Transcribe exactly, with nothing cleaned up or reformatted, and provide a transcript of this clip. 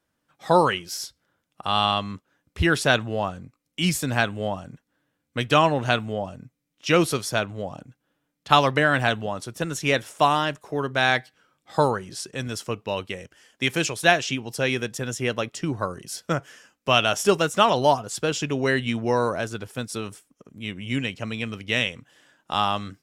hurries. Um, Pierce had one. Easton had one. McDonald had one. Josephs had one. Tyler Barron had one. So Tennessee had five quarterback hurries in this football game. The official stat sheet will tell you that Tennessee had like two hurries. But uh, still, that's not a lot, especially to where you were as a defensive you, unit coming into the game. Um,